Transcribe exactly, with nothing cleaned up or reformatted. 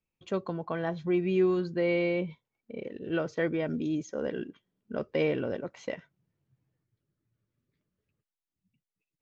mucho como con las reviews de eh, los Airbnbs o del hotel o de lo que sea.